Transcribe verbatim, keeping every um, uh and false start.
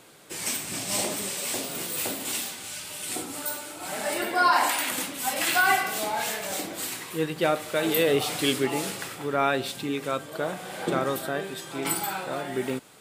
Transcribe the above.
ये देखिए आपका ये स्टील बिडिंग, पूरा स्टील का आपका चारों साइड स्टील का बिडिंग।